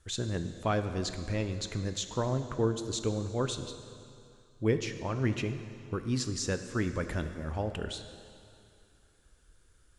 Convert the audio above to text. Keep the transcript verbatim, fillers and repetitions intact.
Person and five of his companions commenced crawling towards the stolen horses, which, on reaching, were easily set free by cunning their halters.